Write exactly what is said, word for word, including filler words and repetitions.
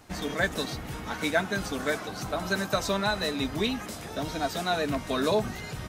Sus retos, agiganten sus retos. Estamos en esta zona de Lihui, estamos en la zona de Nopoló.